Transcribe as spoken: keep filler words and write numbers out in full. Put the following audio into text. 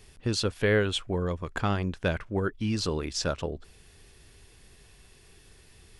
His affairs were of a kind that were easily settled.